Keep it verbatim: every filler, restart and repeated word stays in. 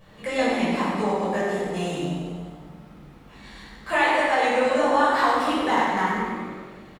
ก็ยังเห็นทำตัวปกติดีใครจะไปรู้ว่าเขาคิดแบบนั้น